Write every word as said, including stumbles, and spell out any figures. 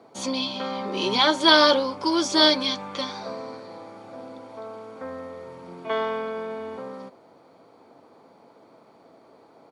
Возьми меня за руку занята.